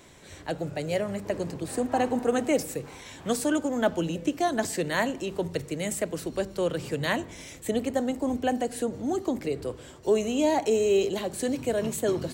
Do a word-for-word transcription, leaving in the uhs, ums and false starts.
Acompañaron esta Constitución para comprometerse, no solo con una política nacional y con pertinencia, por supuesto, regional, sino que también con un plan de acción muy concreto. Hoy día, eh, las acciones que realiza Educación